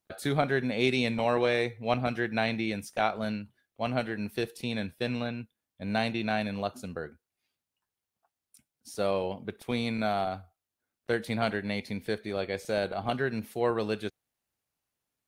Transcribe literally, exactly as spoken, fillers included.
two hundred eighty in Norway, one hundred ninety in Scotland, one hundred fifteen in Finland, and ninety-nine in Luxembourg. So between uh, thirteen hundred and eighteen fifty, like I said, one hundred four religious